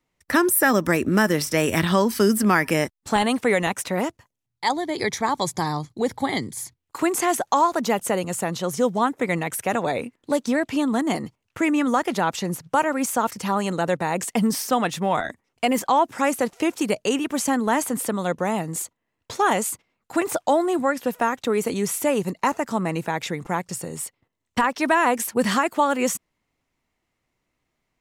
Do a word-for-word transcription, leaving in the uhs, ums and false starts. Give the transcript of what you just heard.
Come celebrate Mother's Day at Whole Foods Market. Planning for your next trip? Elevate your travel style with Quince. Quince has all the jet-setting essentials you'll want for your next getaway, like European linen, premium luggage options, buttery soft Italian leather bags, and so much more. And is all priced at fifty to eighty percent less than similar brands. Plus, Quince only works with factories that use safe and ethical manufacturing practices. Pack your bags with high-quality